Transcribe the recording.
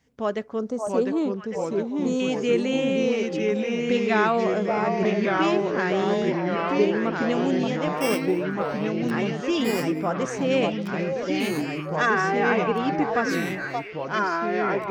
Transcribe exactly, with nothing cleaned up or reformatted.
Pode acontecer Pode acontecer Pode de, de ele, de ele pegar o, a gripe, aí vem uma pneumonia depois. Aí sim, aí pode ser. Aí sim, aí pode ah, ser. A gripe passou. Ah, a